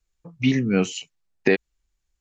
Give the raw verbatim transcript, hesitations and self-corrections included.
bilmiyorsun.